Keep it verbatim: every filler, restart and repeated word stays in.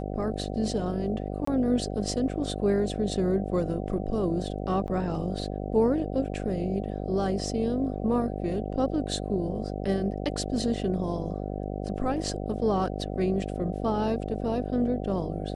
Parks designed corners of central squares reserved for the proposed Opera House, Board of Trade, Lyceum, Market, Public Schools, and Exposition Hall. The price of lots ranged from five to five hundred dollars.